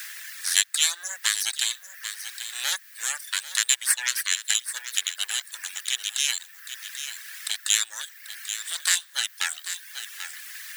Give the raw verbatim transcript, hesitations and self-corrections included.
যেতিয়া মোৰ বাজেটে মোক মোৰ সন্তানে বিচৰা চাইকেলখন কিনিবলৈ অনুমতি নিদিয়ে তেতিয়া মই হতাশ হৈ পৰোঁ।